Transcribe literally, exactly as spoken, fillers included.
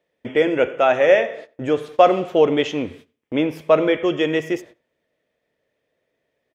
maintain रखता है जो स्पर्म फॉर्मेशन मींस स्पर्मेटोजेनेसिस